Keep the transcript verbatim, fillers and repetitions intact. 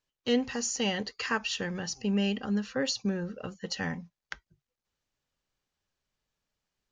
En passant capture must be made on the first move of the turn.